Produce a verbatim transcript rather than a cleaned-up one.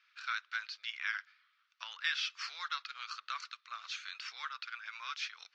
Geit bent die er al is voordat er een gedachte plaatsvindt, voordat er een emotie op